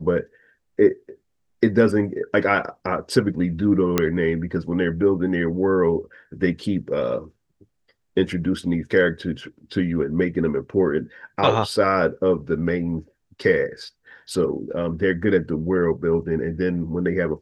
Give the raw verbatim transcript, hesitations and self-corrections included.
but it it doesn't like I, I typically do know their name because when they're building their world, they keep uh, introducing these characters to you and making them important outside uh-huh. of the main cast. So um, they're good at the world building, and then when they have a